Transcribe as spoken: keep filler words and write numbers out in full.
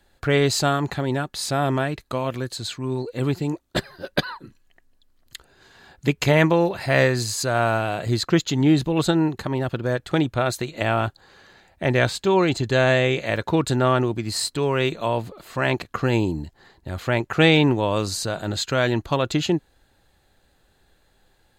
Prayer Psalm coming up, Psalm eight, God lets us rule everything. Vic Campbell has uh, his Christian News Bulletin coming up at about twenty past the hour. And our story today at a quarter to nine will be the story of Frank Crean. Now, Frank Crean was uh, an Australian politician.